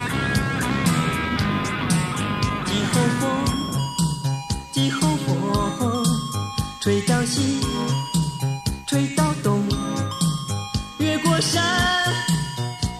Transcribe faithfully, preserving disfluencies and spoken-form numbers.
季候风，季候风，吹到西，吹到东，越过山，